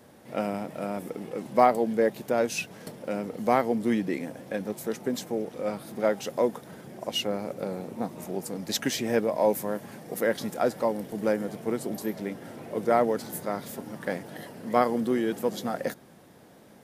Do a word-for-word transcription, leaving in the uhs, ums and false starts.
Uh, uh, waarom werk je thuis? Uh, waarom doe je dingen? En dat first principle uh, gebruiken ze ook als ze uh, nou, bijvoorbeeld een discussie hebben over of ergens niet uitkomen een probleem met de productontwikkeling. Ook daar wordt gevraagd van oké, okay, waarom doe je het? Wat is nou echt